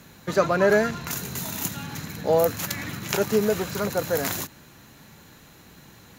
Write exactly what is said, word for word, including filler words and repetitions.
हमेशा बने रहें और पृथ्वी में विचरण करते रहें।